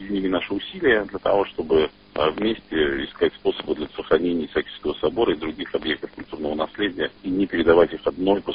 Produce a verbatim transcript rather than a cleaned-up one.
объединили наши усилия для того, чтобы вместе искать способы для сохранения Исаакиевского собора и других объектов культурного наследия и не передавать их одной